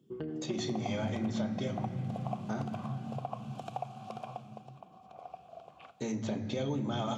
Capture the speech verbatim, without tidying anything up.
Sí, sini ya, en Santiago. ¿Ah? En Santiago y más abajo.